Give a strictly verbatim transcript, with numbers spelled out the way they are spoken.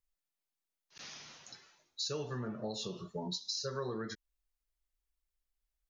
Silverman also performs several original